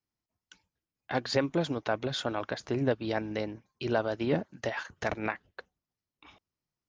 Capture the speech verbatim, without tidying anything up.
Exemples notables són el castell de Vianden i l'abadia d'Echternach.